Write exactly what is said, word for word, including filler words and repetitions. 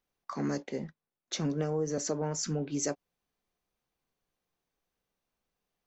komety ciągnęły za sobą smugi zapału.